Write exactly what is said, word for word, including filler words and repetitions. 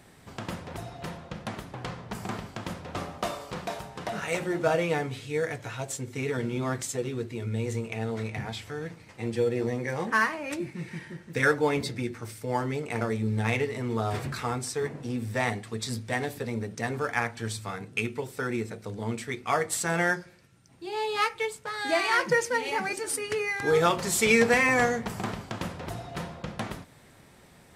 Hi everybody, I'm here at the Hudson Theater in New York City with the amazing Annalee Ashford and Jody Lingo. Hi. They're going to be performing at our United in Love concert event, which is benefiting the Denver Actors Fund, April thirtieth at the Lone Tree Arts Center. Yay, Actors Fund! Yay, Actors Fund! Can't wait to see you! We hope to see you there!